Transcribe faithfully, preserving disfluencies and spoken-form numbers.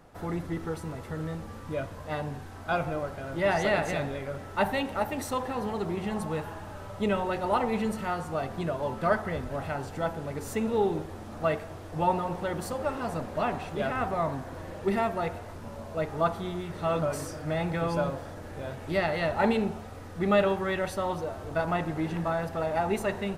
forty-three person like tournament. Yeah. And out of nowhere, kind of. Yeah, yeah, yeah. San Diego. I think I think SoCal is one of the regions with, you know, like a lot of regions has like, you know, oh, Darkring or has Dreffen, like a single like well-known player, but SoCal has a bunch. We yeah. have um, we have like like Lucky, Hugs, Hugs Mango. Yourself. Yeah. Yeah, yeah. I mean, we might overrate ourselves. That might be region bias, but I, at least I think